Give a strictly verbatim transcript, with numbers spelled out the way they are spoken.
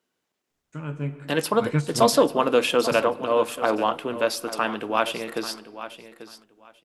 trying to think. And it's one of the, it's also one of those shows that I don't know if I want to invest the time into watching it because